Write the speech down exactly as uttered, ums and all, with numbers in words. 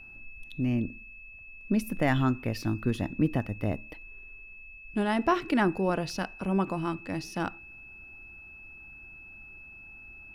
Niin mistä teidän hankkeessa on kyse? Mitä te teette? No näin pähkinänkuoressa Romako-hankkeessa